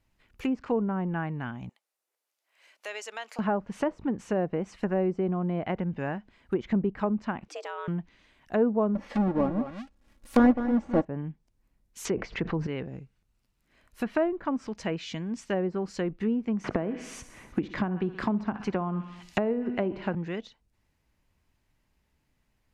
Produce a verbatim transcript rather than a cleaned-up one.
please call nine nine nine. There is a mental health assessment service for those in or near Edinburgh, which can be contacted on oh one three one, five four seven, six zero zero zero. For phone consultations, there is also breathing space, which can be contacted on oh eight hundred,